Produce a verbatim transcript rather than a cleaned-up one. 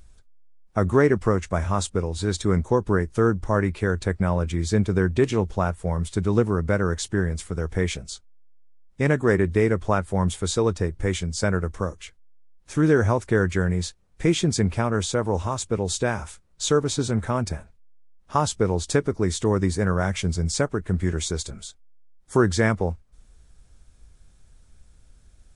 A great approach by hospitals is to incorporate third-party care technologies into their digital platforms to deliver a better experience for their patients. Integrated data platforms facilitate patient-centered approach. Through their healthcare journeys, patients encounter several hospital staff, services and content. Hospitals typically store these interactions in separate computer systems. For example,